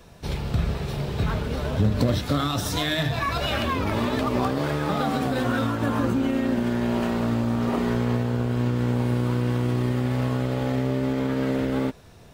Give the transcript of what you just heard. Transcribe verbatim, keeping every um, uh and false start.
Jelkoš krásně.